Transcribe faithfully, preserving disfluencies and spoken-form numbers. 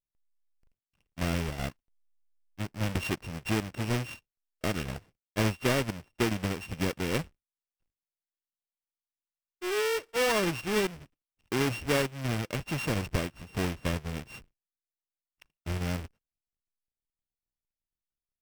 my uh, membership to the gym, because I was, I don't know, I was driving thirty minutes to get there. All I was doing was riding an exercise bike for forty-five minutes. And, um,